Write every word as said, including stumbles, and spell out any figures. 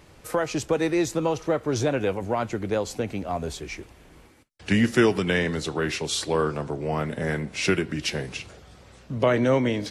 Freshest, but it is the most representative of Roger Goodell's thinking on this issue. Do you feel the name is a racial slur, number one, and should it be changed? By no means.